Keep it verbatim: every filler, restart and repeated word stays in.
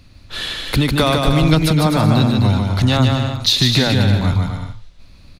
그니까 고민 같은 거 하면 안 되는 거야. 그냥 즐겨야 되는 거야.